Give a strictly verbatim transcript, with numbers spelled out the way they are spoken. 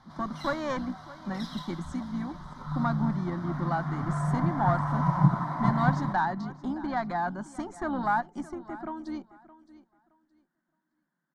Todo foi ele, né? Porque ele se viu com uma guria ali do lado dele, semi-morta, menor de idade, embriagada, sem celular e sem ter pra onde ir.